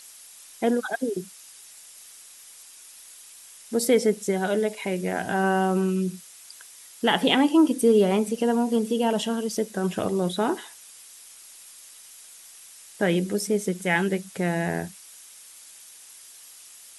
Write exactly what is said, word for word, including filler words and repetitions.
حلو قوي. بصي يا ستي هقول لك حاجه. أم... لا، في اماكن كتير، يعني انت كده ممكن تيجي على شهر ستة ان شاء الله، صح؟ طيب بصي يا ستي، عندك آه،